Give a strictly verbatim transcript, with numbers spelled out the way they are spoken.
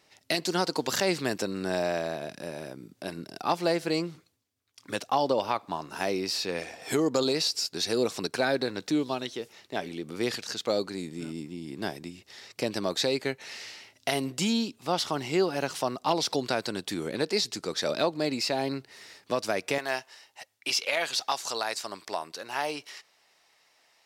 En toen had ik op een gegeven moment een, uh, uh, een aflevering met Aldo Hakman. Hij is uh, herbalist, dus heel erg van de kruiden, natuurmannetje. Nou, jullie hebben Wigert gesproken, die, die, die, nou, die kent hem ook zeker. En die was gewoon heel erg van alles komt uit de natuur. En dat is natuurlijk ook zo. Elk medicijn wat wij kennen is ergens afgeleid van een plant. En hij